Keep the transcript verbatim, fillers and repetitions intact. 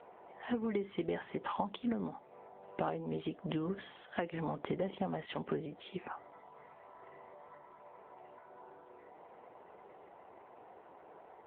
à vous laisser bercer tranquillement par une musique douce, agrémentée d'affirmations positives.